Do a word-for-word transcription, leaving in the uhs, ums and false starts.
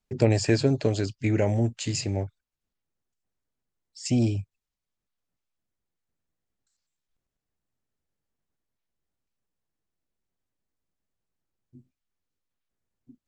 es eso, entonces vibra muchísimo. Sí,